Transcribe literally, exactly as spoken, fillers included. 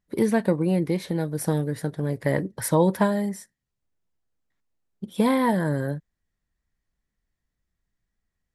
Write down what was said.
It's like a rendition of a song or something like that. Soul Ties? Yeah.